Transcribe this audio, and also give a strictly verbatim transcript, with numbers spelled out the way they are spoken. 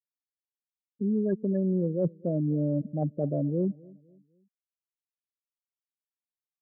Can you recommend me a restaurant near Madhya Bamboo?